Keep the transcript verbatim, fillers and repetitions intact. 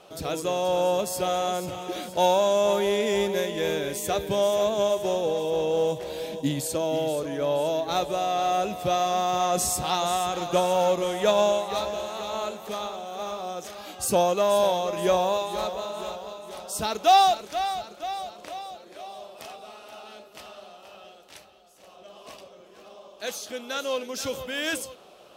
تزاسن آینه صفا و ایثار یا ابوالفضل سردار یا ابوالفضل سالار یا سردار عشق ننول مشخ بیز